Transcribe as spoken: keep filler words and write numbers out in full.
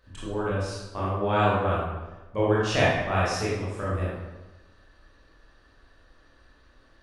toward us on a wild run, but were checked by a signal from him.